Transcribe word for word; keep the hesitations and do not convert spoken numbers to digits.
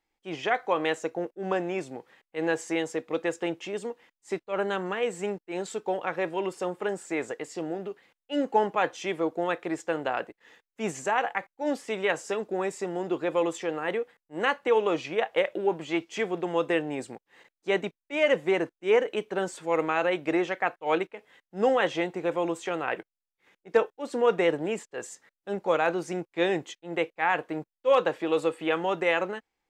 que já começa com humanismo, renascença e protestantismo, se torna mais intenso com a Revolução Francesa, esse mundo incompatível com a cristandade. Visar a conciliação com esse mundo revolucionário na teologia é o objetivo do modernismo, que é de perverter e transformar a Igreja Católica num agente revolucionário. Então, os modernistas, ancorados em Kant, em Descartes, em toda a filosofia moderna,